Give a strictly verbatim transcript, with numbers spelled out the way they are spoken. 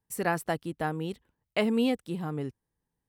اس راستہ کی تعمیر اہمیت کی حامل